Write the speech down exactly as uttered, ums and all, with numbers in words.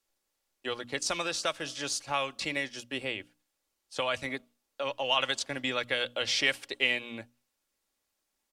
the older kids. Some of this stuff is just how teenagers behave. So I think it, a, a lot of it's going to be like a, a shift in